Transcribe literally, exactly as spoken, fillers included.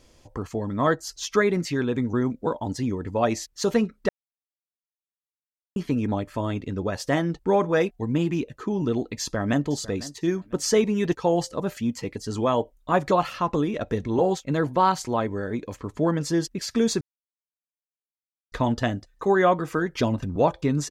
performing arts straight into your living room or onto your device. So think anything you might find in the West End, Broadway, or maybe a cool little experimental space too, but saving you the cost of a few tickets as well. I've got happily a bit lost in their vast library of performances, exclusive content. Choreographer Jonathan Watkins